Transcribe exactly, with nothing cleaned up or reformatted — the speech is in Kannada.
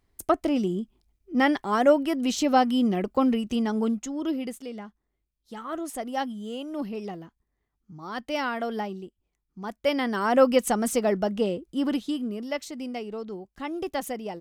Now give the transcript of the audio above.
ಆಸ್ಪತ್ರೆಲಿ ನನ್ ಆರೋಗ್ಯದ್ ವಿಷ್ಯವಾಗಿ ನಡ್ಕೊಂಡ್ ರೀತಿ ನಂಗೊಂಚೂರೂ ಹಿಡಿಸ್ಲಿಲ್ಲ. ಯಾರೂ ಸರ್ಯಾಗ್ ಏನ್ನೂ ಹೇಳಲ್ಲ, ಮಾತೇ ಆಡೋಲ್ಲ ಇಲ್ಲಿ. ಮತ್ತೆ ನನ್ ಆರೋಗ್ಯದ್ ಸಮಸ್ಯೆಗಳ್ ಬಗ್ಗೆ ಇವ್ರ್ ಹೀಗ್ ನಿರ್ಲಕ್ಷ್ಯದಿಂದ ಇರೋದು ಖಂಡಿತ ಸರಿ ಅಲ್ಲ.